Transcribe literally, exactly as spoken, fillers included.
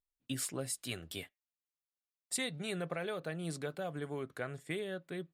и сластинки. Все дни напролет они изготавливают конфеты,